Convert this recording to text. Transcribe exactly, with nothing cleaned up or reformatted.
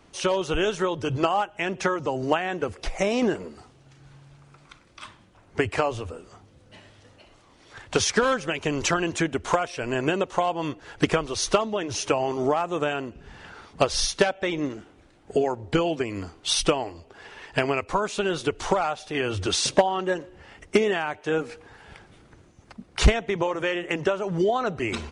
shows that Israel did not enter the land of Canaan because of it. Discouragement can turn into depression, and then the problem becomes a stumbling stone rather than a stepping or building stone. And when a person is depressed, he is despondent, inactive, can't be motivated, and doesn't want to be